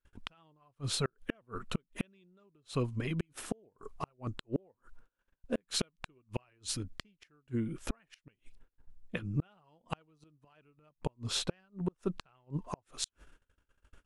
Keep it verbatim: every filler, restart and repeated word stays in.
town officer ever took any notice of me before I went to war, except to advise the teacher to thrash me. And now I was invited up on the stand with the town officer.